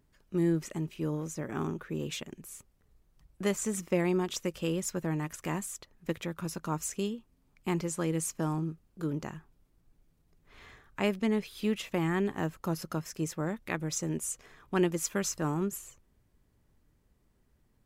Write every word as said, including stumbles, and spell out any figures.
moves and fuels their own creations. This is very much the case with our next guest, Viktor Kossakovsky, and his latest film, Gunda. I have been a huge fan of Kossakovsky's work ever since one of his first films,